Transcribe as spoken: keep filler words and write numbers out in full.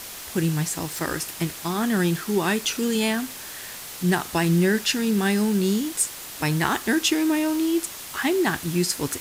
putting myself first and honoring who I truly am, not by nurturing my own needs, by not nurturing my own needs, I'm not useful to